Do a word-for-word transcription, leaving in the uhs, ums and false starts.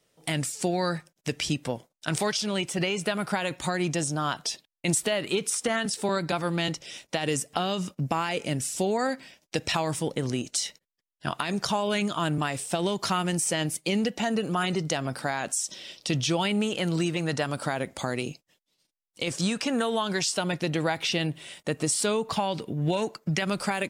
and for the people. Unfortunately, today's Democratic Party does not. Instead, it stands for a government that is of, by, and for the powerful elite. Now, I'm calling on my fellow common sense, independent-minded Democrats to join me in leaving the Democratic Party. If you can no longer stomach the direction that the so-called woke Democratic